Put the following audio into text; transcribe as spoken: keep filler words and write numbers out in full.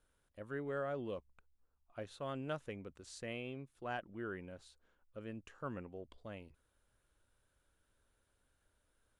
Everywhere I looked, I saw nothing but the same flat weariness of interminable plain.